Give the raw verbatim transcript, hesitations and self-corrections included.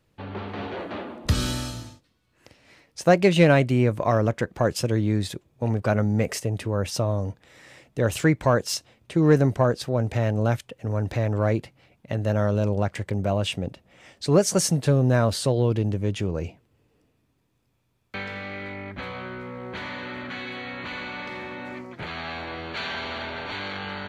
So that gives you an idea of our electric parts that are used when we've got them mixed into our song. There are three parts, two rhythm parts, one pan left and one pan right, and then our little electric embellishment. So let's listen to them now soloed individually.